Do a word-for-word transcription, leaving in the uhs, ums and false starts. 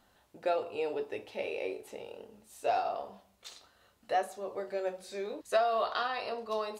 go in with the K eighteen. So that's what we're gonna do. So I am going